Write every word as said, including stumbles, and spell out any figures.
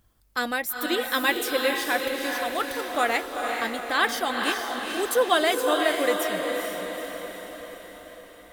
আমার স্ত্রী আমার ছেলের স্বার্থকে সমর্থন করায় আমি তার সঙ্গে উঁচু গলায় ঝগড়া করেছি।